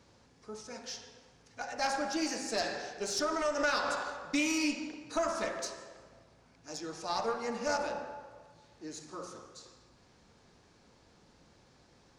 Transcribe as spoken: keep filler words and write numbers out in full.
Perfection. That's what Jesus said. The Sermon on the Mount. Be perfect as your Father in heaven is perfect.